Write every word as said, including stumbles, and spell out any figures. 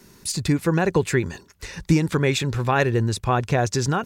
substitute for medical treatment. The information provided in this podcast is not